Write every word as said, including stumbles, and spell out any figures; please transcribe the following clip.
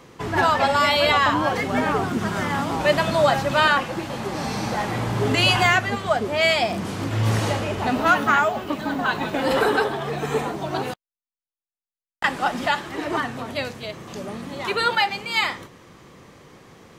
จบอะไรอ่ะเป็นตำรวจใช่ป่ะดีนะเป็นตำรวจเท่แต่พ่อเขาผ่านก่อนใช่ไหมผ่านก่อนโอเคโอเคพี่เพิ่งไปไหมเนี่ย